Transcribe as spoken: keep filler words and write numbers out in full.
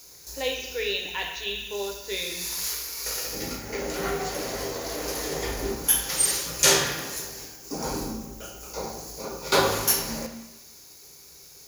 Play screen at G four soon.